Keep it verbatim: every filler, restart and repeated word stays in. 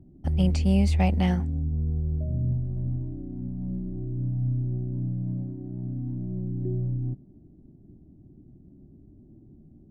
not need to use right now.